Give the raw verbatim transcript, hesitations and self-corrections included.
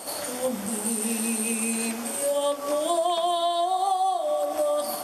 Amin. Ya Allah.